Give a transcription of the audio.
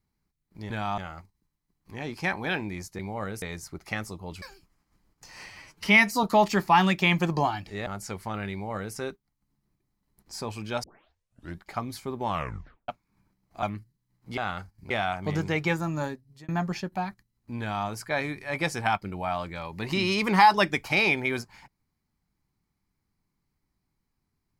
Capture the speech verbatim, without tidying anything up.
Yeah. No. Yeah. Yeah, you can't win in these anymore these days with cancel culture. Cancel culture finally came for the blind. Yeah, not so fun anymore, is it? Social justice, it comes for the blind. Yep. Um, yeah, yeah. I mean, well, did they give them the gym membership back? No, this guy, I guess it happened a while ago, but he even had like the cane. He was